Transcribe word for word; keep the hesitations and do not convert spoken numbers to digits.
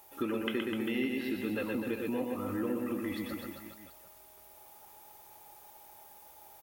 que l'oncle Edmé se donna complètement à un long Auguste.